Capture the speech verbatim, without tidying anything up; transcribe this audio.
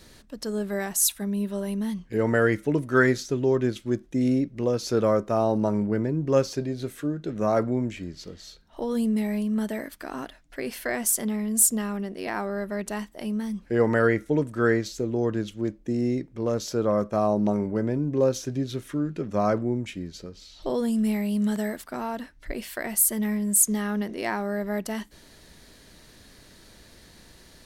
but deliver us from evil. Amen. Hail Mary, full of grace, the Lord is with thee. Blessed art thou among women. Blessed is the fruit of thy womb, Jesus. Holy Mary, Mother of God, pray for us sinners, now and at the hour of our death. Amen. Hail Mary, full of grace, the Lord is with thee. Blessed art thou among women. Blessed is the fruit of thy womb, Jesus. Holy Mary, Mother of God, pray for us sinners, now and at the hour of our death.